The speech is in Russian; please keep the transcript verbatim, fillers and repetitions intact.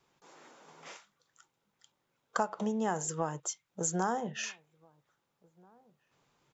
как меня звать знаешь